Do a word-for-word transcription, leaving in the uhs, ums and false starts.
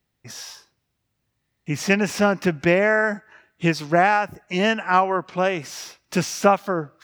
He sent his Son to bear his wrath in our place, to suffer